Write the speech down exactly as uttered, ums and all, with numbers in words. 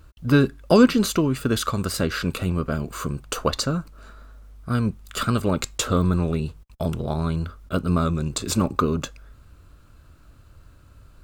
The origin story for this conversation came about from Twitter. I'm kind of like terminally online at the moment. It's not good.